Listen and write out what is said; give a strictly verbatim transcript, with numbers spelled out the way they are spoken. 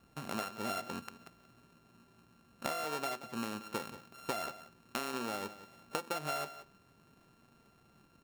I'm not gonna happen. I'll go back to the main thing. So, anyway, what the heck?